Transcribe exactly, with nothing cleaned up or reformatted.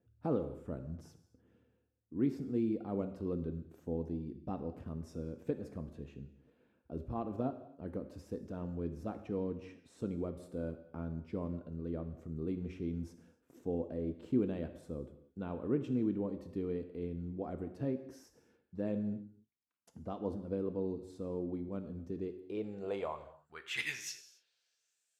Hello friends. Recently I went to London for the Battle Cancer fitness competition. As part of that, I got to sit down with Zach George, Sonny Webster and John and Leon from the Lean Machines for a Q and A episode. Now originally we'd wanted to do it in Whatever It Takes, then that wasn't available, so we went and did it in Leon, which is